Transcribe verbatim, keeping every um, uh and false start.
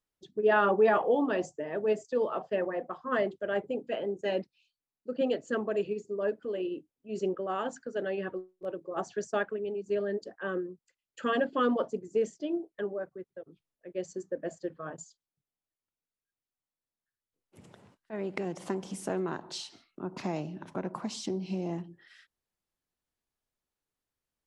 we are we are almost there. We're still a fair way behind, but I think for N Z, looking at somebody who's locally using glass, because I know you have a lot of glass recycling in New Zealand, um, trying to find what's existing and work with them, I guess, is the best advice. Very good, thank you so much. Okay, I've got a question here.